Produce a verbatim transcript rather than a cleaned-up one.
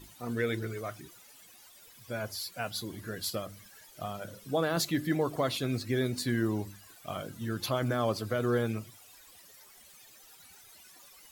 I'm really, really lucky. That's absolutely great stuff. I uh, want to ask you a few more questions, get into uh, your time now as a veteran.